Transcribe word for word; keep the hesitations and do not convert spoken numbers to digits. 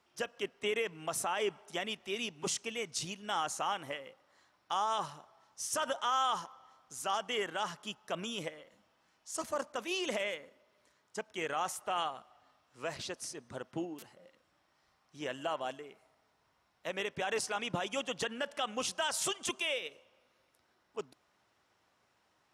जबकि तेरे मसाइब यानी तेरी मुश्किलें झीलना आसान है। आह सद आह ज़ादे राह की कमी है, सफ़र तवील है जबकि रास्ता वहशत से भरपूर है। ये अल्लाह वाले ऐ मेरे प्यारे इस्लामी भाइयों जो जन्नत का मुश्दा सुन चुके, वो